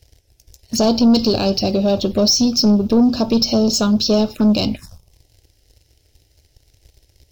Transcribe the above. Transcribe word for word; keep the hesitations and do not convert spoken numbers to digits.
Seit dem Mittelalter gehörte Bossy zum Domkapitel Saint-Pierre von Genf.